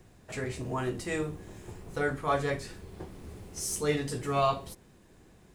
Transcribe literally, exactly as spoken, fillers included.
Saturation one and two. Third project slated to drop